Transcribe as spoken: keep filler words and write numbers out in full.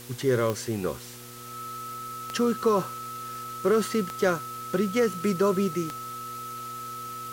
utieral si nos. Čujko, prosím ťa, prídeš by do vidy.